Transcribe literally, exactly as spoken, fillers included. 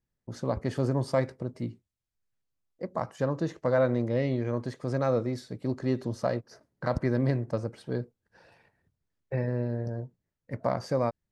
ou sei lá, queres fazer um site para ti. Epá, tu já não tens que pagar a ninguém, já não tens que fazer nada disso. Aquilo cria-te um site rapidamente, estás a perceber? É, epá, sei lá.